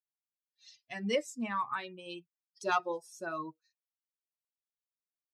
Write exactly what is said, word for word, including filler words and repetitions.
And this now I made double, so